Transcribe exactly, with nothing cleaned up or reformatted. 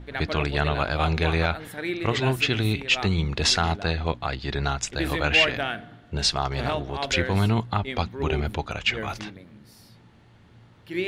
Kapitoly Janova evangelia rozloučili čtením desátého a jedenáctého verše. Dnes vám je na úvod připomenu a pak budeme pokračovat.